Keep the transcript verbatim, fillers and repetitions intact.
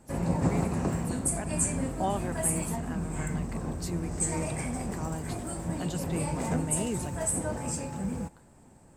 all over the place um, over like a two week period in college, and just being amazed, like